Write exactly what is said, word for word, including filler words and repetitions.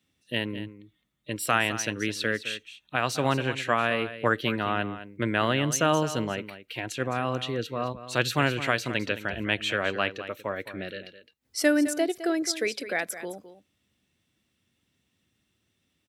in in science and research. I also wanted to try working on mammalian cells and like cancer biology as well. So I just wanted to try something different and make sure I liked it before I committed. So instead of going straight to grad school,